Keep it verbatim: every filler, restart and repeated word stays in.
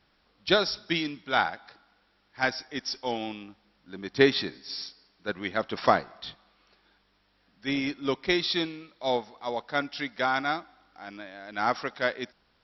just being black has its own limitations that we have to fight. The location of our country, Ghana, and, and Africa, it